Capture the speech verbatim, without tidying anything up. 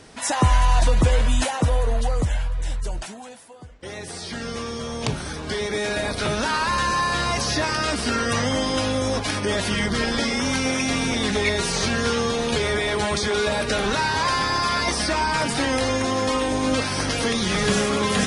It's true, baby, let the light shine through. If you believe it's true, baby, won't you let the light shine through for you?